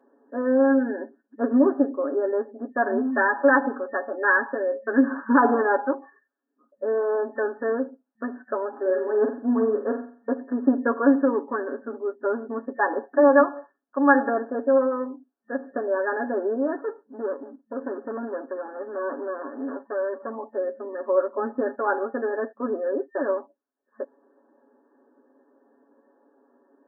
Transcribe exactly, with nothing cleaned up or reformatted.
eh, es músico y él es guitarrista clásico, o sea que nada que ver con el vallenato. Eh, entonces, pues como que es muy, muy exquisito con, su, con sus gustos musicales, pero como al ver que yo pues, tenía ganas de ir y eso, pues ahí se lo invento, digamos, no, no, no fue como que su mejor concierto o algo que le hubiera escogido ir, pero